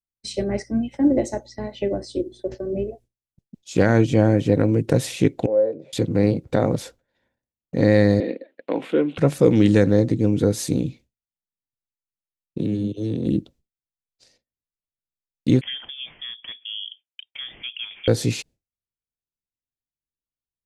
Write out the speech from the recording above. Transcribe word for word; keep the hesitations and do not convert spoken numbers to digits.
Assistia mais com minha família, sabe? Você já chegou a assistir com sua família? Já, já, geralmente assisti com eles também e tal. É, é um filme pra família, né? Digamos assim. E, e eu assisti